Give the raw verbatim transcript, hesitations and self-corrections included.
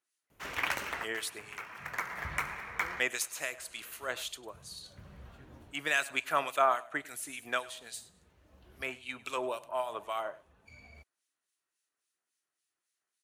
Here's the here. May this text be fresh to us. Even as we come with our preconceived notions, may you blow up all of our